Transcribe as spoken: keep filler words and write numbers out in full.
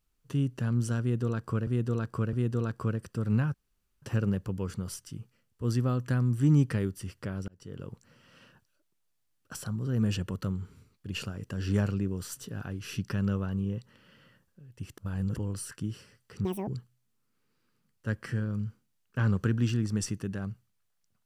Ty tam zaviedol ako reviedol ako reviedol ako rektor nádherné pobožnosti. Pozýval tam vynikajúcich kázateľov. A samozrejme, že potom prišla aj tá žiarlivosť a aj šikanovanie tých polských kňazov. Tak áno, priblížili sme si teda